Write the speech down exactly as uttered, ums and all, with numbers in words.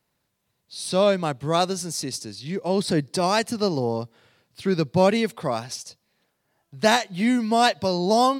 So, my brothers and sisters, you also died to the law through the body of Christ, that you might belong